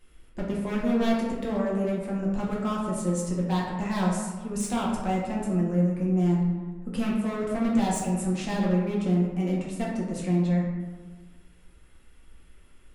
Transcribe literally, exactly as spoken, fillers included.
But before he arrived at the door leading from the public offices to the back of the house, he was stopped by a gentlemanly-looking man, who came forward from a desk in some shadowy region and intercepted the stranger.